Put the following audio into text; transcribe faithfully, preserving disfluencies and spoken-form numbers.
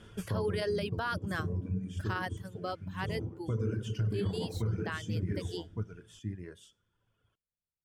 ꯅꯤꯡꯊꯧꯔꯦꯜ ꯂꯩꯕꯥꯛꯅ ꯈꯥ ꯊꯪꯕ ꯚꯥꯔꯠꯄꯨ ꯗꯤꯜꯂꯤ ꯁꯨꯜꯇꯥꯅꯦꯠꯇꯒꯤ